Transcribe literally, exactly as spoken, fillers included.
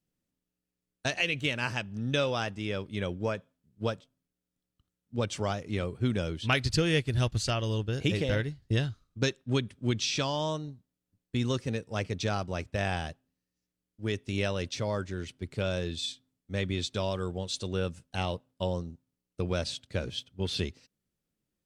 And again, I have no idea, you know, what what what's right. You know, who knows? Mike Detillier can help us out a little bit. He can. Yeah. But would would Sean be looking at like a job like that with the L A Chargers because maybe his daughter wants to live out on the West Coast? We'll see.